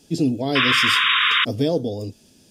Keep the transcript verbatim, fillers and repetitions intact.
reasons why this is available and